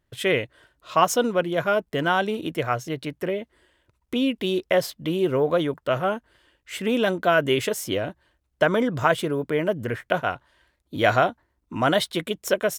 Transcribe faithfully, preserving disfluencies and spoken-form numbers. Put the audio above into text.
हासन्वर्यः तेनाली इति हास्यचित्रे P T S D रोगयुक्तः श्रीलङ्कादेशस्य तमिळ्भाषिरूपेण दृष्टः, यः मनश्चिकित्सकस्य